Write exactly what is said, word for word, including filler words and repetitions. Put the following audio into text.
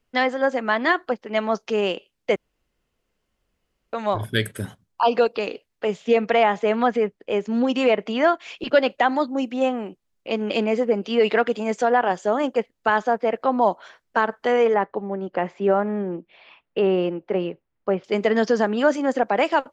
Una vez a la semana, pues tenemos que, te- como Perfecto. algo que pues siempre hacemos, es, es muy divertido y conectamos muy bien en, en ese sentido. Y creo que tienes toda la razón en que pasa a ser como parte de la comunicación eh, entre, pues, entre nuestros amigos y nuestra pareja.